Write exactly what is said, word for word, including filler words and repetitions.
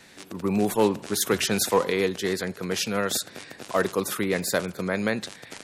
removal restrictions for A L Js and commissioners, Article three and seventh Amendment,